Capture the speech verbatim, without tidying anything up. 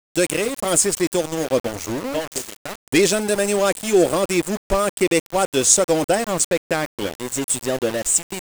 degrés. Francis Les Tourneaux, bonjour. Bonjour. Des jeunes de Maniwaki au rendez-vous pan-québécois de secondaire en spectacle. Les étudiants de la Cité